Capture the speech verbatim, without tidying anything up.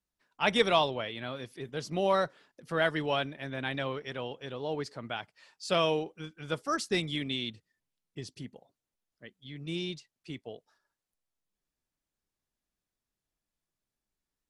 I give it all away. You know, if, if there's more for everyone, and then I know it'll, it'll always come back. So the first thing you need is people, right? You need people.